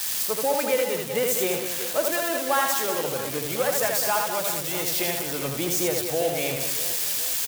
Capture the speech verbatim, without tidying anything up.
Before we get into this game, let's relive last year a little bit, because U S F stopped West Virginia's chances of a B C S bowl game